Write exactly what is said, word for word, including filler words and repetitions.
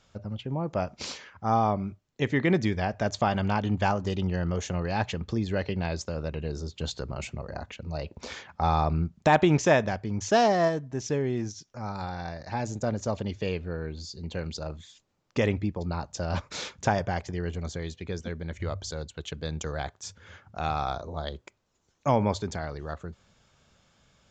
that much anymore. But um, if you're going to do that, that's fine. I'm not invalidating your emotional reaction. Please recognize, though, that it is, is just emotional reaction. Like, um, that being said, that being said, the series uh, hasn't done itself any favors in terms of getting people not to tie it back to the original series, because there have been a few episodes which have been direct, uh, like almost entirely referenced